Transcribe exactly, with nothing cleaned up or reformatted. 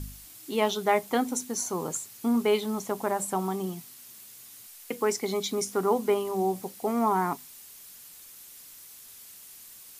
e ajudar tantas pessoas. Um beijo no seu coração, maninha. Depois que a gente misturou bem o ovo com a